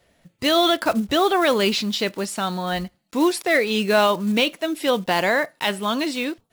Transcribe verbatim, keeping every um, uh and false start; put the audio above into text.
build a build a relationship with someone, boost their ego, make them feel better, as long as you